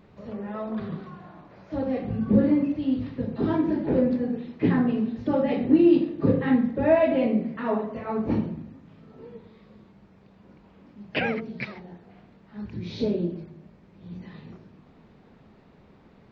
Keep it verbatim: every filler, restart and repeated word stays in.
around us, so that we wouldn't see the consequences coming, so that we could unburden our doubting. We taught each other how to shade